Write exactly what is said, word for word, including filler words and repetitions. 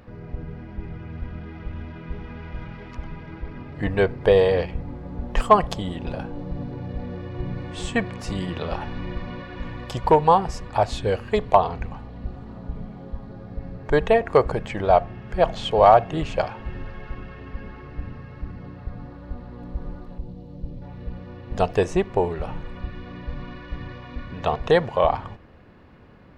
Une paix tranquille, subtile, qui commence à se répandre. Peut-être que tu l'aperçois déjà. Dans tes épaules, dans tes bras,